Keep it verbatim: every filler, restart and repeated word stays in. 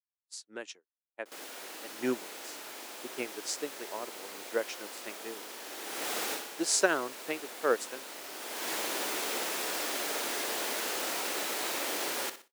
measured, heavy, and numerous, became distinctly audible in the direction of Saint Denis. This sound, faint at first, then